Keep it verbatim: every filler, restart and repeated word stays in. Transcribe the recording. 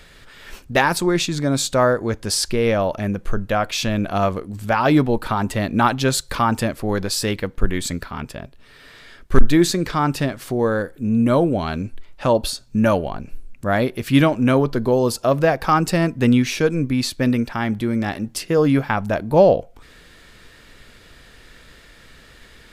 That's where she's going to start with the scale and the production of valuable content, not just content for the sake of producing content. Producing content for no one helps no one, right? If you don't know what the goal is of that content, then you shouldn't be spending time doing that until you have that goal.